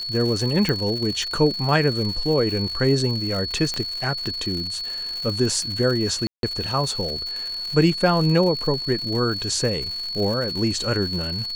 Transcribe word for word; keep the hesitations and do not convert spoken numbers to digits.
There was an interval which Cope might have employed in praising the artistic aptitudes of this variously gifted household, but he found no appropriate word to say, or at least uttered none.